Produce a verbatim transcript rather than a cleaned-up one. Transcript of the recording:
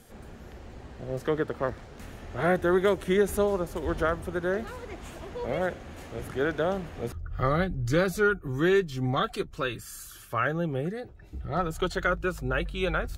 Well, let's go get the car. All right, there we go. Kia Soul. That's what we're driving for the day. All right, let's get it done. Let's... All right, Desert Ridge Marketplace. Finally made it. All right, let's go check out this Nike and Night.